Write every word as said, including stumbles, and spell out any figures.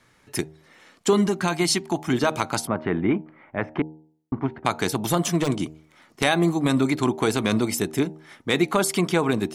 쫀득하게 씹고 풀자 바카스마 젤리, 에스케이 부스트파크에서 무선 충전기, 대한민국 면도기 도르코에서 면도기 세트, 메디컬 스킨케어 브랜드